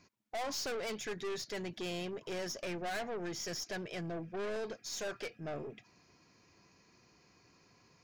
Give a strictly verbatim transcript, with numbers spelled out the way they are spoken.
Also introduced in the game is a rivalry system in the World Circuit mode.